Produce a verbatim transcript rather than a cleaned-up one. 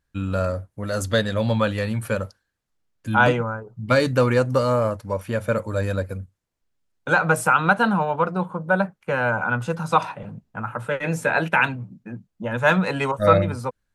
وال- والاسباني اللي هم مليانين فرق. الب- ايوه ايوه. باقي الدوريات بقى تبقى فيها فرق قليلة كده. لا بس عامة هو برضو خد بالك، آه، انا مشيتها صح يعني، انا حرفيا سألت عن، يعني فاهم اللي وصلني اه بالظبط.